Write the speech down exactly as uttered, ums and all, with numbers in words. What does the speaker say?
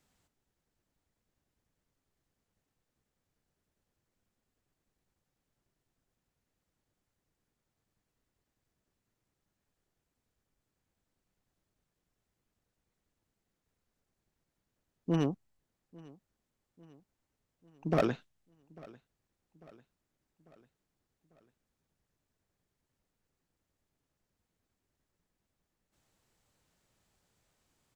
Ujú. Vale, vale, vale, vale, vale.